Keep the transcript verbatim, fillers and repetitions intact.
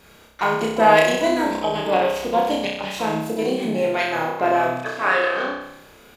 Ankita, even um oh my god, I've forgotten I'm forgetting her name right now, but um Kaya.